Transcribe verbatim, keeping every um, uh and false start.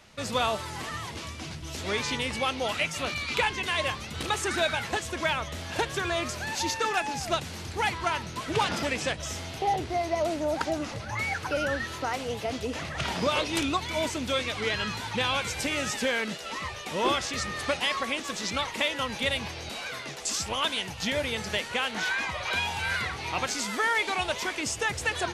as well. Three, she needs one more. Excellent. Gungeonator misses her but hits the ground, hits her legs. She still doesn't slip. Great run. one twenty-six. Yeah, that was awesome. Getting all slimy and gungy. Well, you looked awesome doing it, Rhiannon. Now it's Tia's turn. Oh, she's a bit apprehensive. She's not keen on getting slimy and dirty into that gunge. Oh, but she's very good on the tricky sticks. That's a